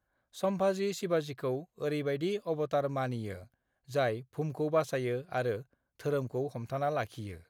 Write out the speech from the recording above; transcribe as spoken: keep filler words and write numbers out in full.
"संभाजी शिवाजीखौ ओरैबायदि अवतार मानियो जाय भुमखौ बासायो आरो धोरोमखौ हमथाना लाखियो।"